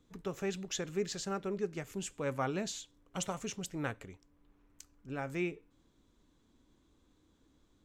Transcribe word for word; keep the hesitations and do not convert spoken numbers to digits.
που το Facebook σερβίρισε σε ένα τον ίδιο διαφήμιση που έβαλες, ας το αφήσουμε στην άκρη. Δηλαδή,